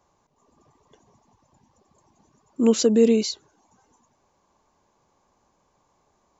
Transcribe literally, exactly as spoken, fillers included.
ну соберись